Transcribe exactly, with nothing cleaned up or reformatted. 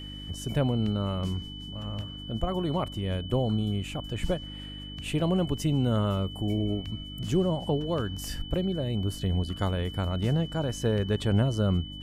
Suntem în, uh, uh, în pragul lui martie două mii șaptesprezece și rămânem puțin uh, cu Juno Awards, premiile industriei muzicale canadiene care se decernează